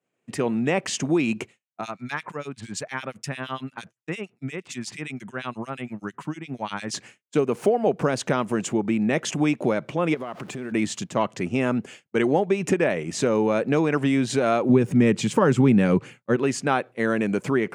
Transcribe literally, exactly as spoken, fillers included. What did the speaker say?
until next week. Uh, Mack Rhodes is out of town. I think Mitch is hitting the ground running recruiting-wise. So the formal press conference will be next week. We'll have plenty of opportunities to talk to him, but it won't be today. So uh, no interviews uh, with Mitch, as far as we know, or at least not, Aaron, in the three o'clock